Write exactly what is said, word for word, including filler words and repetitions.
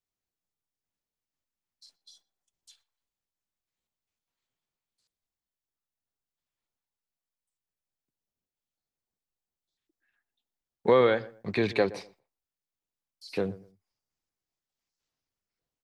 Ouais, ouais, ok, je capte. Je capte.